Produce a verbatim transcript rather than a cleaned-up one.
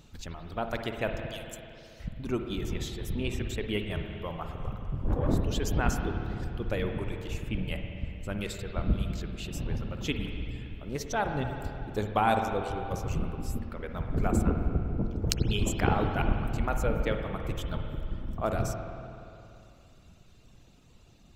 gdzie mam dwa takie Fiaty pięćset. Drugi jest jeszcze z mniejszym przebiegiem, bo ma chyba około sto szesnaście. Tutaj u góry gdzieś w filmie zamieszczę Wam link, żebyście sobie zobaczyli. On jest czarny i też bardzo dobrze wyposażony, bo to jest tylko wiadomo klasa miejska auta. Macie macerancję automatyczną oraz